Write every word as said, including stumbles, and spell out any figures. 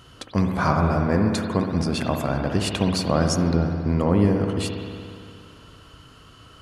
und Parlament konnten sich auf eine richtungsweisende neue Richtung